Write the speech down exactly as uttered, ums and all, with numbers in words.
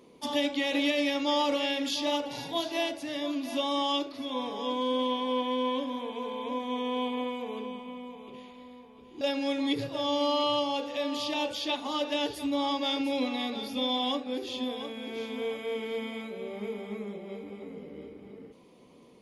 گریه ما رو امشب خودت امضا کن. دلمون میخواد امشب شهادت ناممون امضا بشه.